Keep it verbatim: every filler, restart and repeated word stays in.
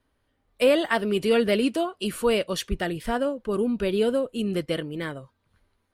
Él admitió el delito y fue hospitalizado por un período indeterminado.